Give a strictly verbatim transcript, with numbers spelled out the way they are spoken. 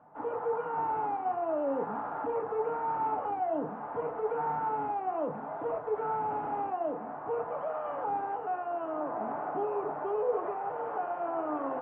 Portugal! Portugal! Portugal! Portugal! Portugal!